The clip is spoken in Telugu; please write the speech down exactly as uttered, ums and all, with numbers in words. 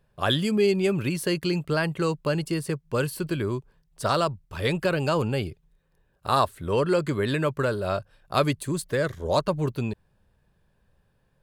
అల్యూమినియం రీసైక్లింగ్ ప్లాంట్లో పనిచేసే పరిస్థితులు చాలా భయంకరంగా ఉన్నాయి. ఆ ఫ్లోర్లోకి వెళ్ళినప్పుడల్లా అవి చూస్తే రోత పుడుతుంది.